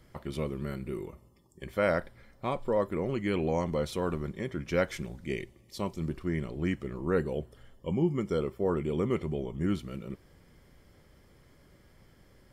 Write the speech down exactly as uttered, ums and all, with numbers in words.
as other men do. In fact, Hop Frog could only get along by sort of an interjectional gait, something between a leap and a wriggle, a movement that afforded illimitable amusement and